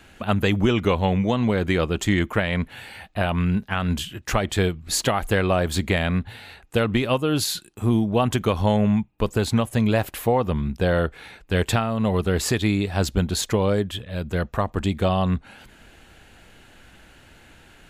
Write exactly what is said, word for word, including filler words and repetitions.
and they will go home one way or the other to Ukraine um, and try to start their lives again. There'll be others who want to go home, but there's nothing left for them. Their their town or their city has been destroyed, uh, their property gone.